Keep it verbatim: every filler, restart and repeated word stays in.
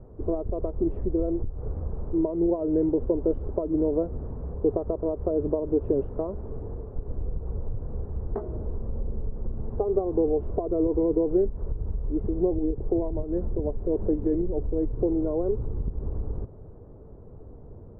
praca takim świdrem manualnym, bo są też spalinowe, to taka praca jest bardzo ciężka. Standardowo szpadel ogrodowy już znowu jest połamany, to właśnie od tej ziemi, o której wspominałem.